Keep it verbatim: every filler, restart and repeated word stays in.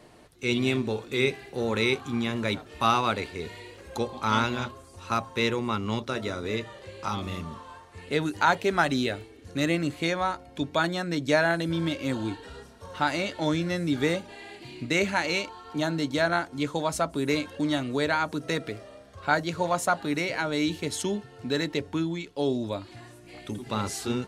eñembo'e ore iñangaipáva rehe, ko'ág̃a ha peromanóta jave. Amén. Evy'áke Maria, nerenyhéva Tupã Ñandejára remime'ẽgui. Ha'e oĩ nendive, nde ha'e Ñandejára jehovasapyre kuñanguéra apytépe, ha jehovasapyre avei Jesús nderetepýgui oúva. Tupãsy